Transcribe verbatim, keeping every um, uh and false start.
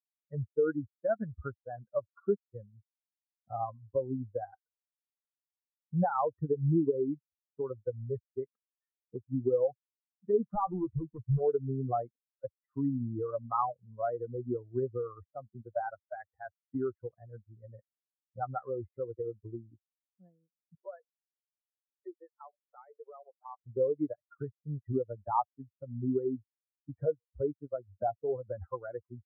and thirty-seven percent of Christians um, believe that. Now, to the New Age, sort of the mystics, if you will, they probably took this more to mean like a tree or a mountain, right? Or maybe a river or something to that effect has spiritual energy in it. Now, I'm not really sure what they would believe. Right. But is it outside the realm of possibility that Christians who have adopted some New Age, because places like Bethel have been heretically